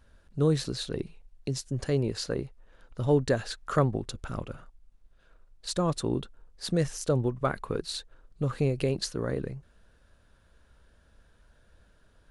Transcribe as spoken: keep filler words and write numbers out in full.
Noiselessly, instantaneously, the whole desk crumbled to powder. Startled, Smith stumbled backwards, knocking against the railing.